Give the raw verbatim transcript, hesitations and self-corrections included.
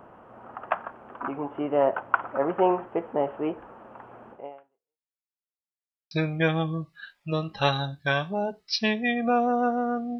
you can see that everything fits nicely. And 넌 다가왔지만